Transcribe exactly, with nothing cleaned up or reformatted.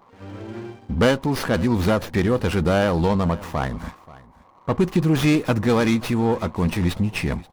Бэтлс ходил взад-вперед, ожидая Лона Макфайна. Попытки друзей отговорить его окончились ничем.